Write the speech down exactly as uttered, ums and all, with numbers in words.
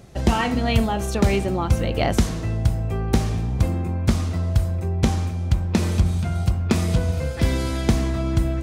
Five million love stories in Las Vegas.